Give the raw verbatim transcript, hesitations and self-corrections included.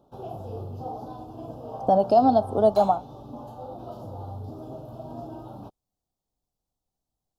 سنة كام؟ انا في اولى جامعة.